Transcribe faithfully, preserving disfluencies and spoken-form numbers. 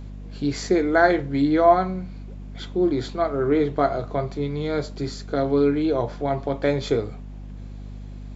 he said life beyond school is not a race but a continuous discovery of one potential